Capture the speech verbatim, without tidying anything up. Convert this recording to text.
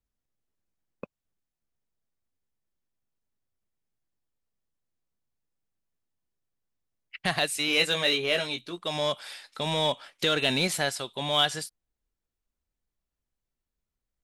Sí, eso me dijeron. ¿Y tú cómo, cómo te organizas o cómo haces?